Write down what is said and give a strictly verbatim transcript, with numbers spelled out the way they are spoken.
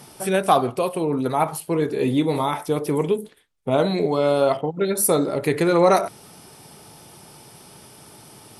في ناس يطلع ببطاقته اللي معاه باسبور يت- يجيبه معاه احتياطي برضه. فاهم؟ وحوار لسه كده كده الورق